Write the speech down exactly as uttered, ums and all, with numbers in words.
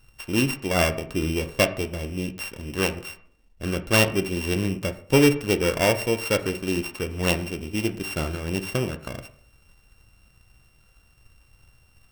least liable to be affected by meats and drinks, and the plant which is in the fullest vigor also suffers least from winds or the heat of the sun or any similar cause.